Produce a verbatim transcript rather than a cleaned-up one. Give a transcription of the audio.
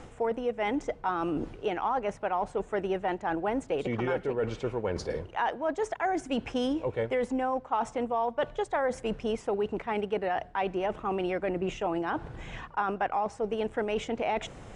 for the event um, in August, but also for the event on Wednesday. So to you come do have to register for Wednesday? Uh, well, just R S V P. Okay. There's no cost involved, but just R S V P so we can kind of get an idea of how many are going to be showing up, um, but also the information to actually